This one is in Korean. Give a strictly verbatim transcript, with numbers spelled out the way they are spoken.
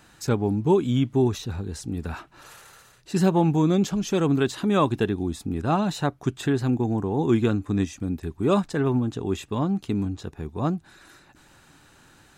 시사본부 이 부 시작하겠습니다. 시사본부는 청취자 여러분들의 참여 기다리고 있습니다. 샵 구칠삼공으로 의견 보내주시면 되고요. 짧은 문자 오십 원, 긴 문자 백 원.